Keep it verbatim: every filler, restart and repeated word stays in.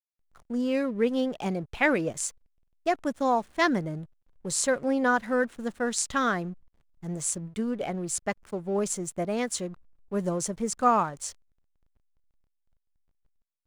clear, ringing, and imperious, yet withal feminine, was certainly not heard for the first time, and the subdued and respectful voices that answered were those of his guards.